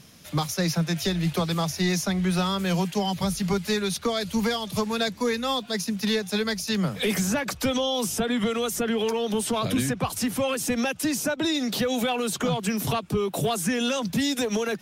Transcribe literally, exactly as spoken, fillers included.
Marseille-Saint-Etienne, victoire des Marseillais cinq buts à un, mais retour en principauté. Le score est ouvert entre Monaco et Nantes. Maxime Tilliette, salut Maxime. Exactement, salut Benoît, salut Roland, bonsoir salut à tous. C'est parti fort et c'est Mathis Sabline qui a ouvert le score d'une frappe croisée limpide. Monaco